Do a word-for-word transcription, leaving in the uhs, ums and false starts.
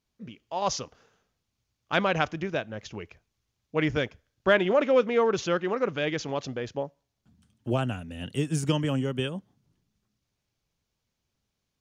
It'd be awesome. I might have to do that next week. What do you think? Brandon, you want to go with me over to Circa? You want to go to Vegas and watch some baseball? Why not, man? Is it going to be on your bill?